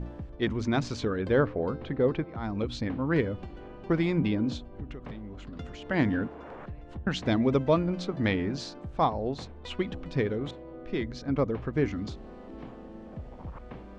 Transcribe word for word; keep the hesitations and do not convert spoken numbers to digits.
It was necessary, therefore, to go to the island of Saint Maria, where the Indians, who took the Englishmen for Spaniards, furnished them with abundance of maize, fowls, sweet potatoes, pigs, and other provisions.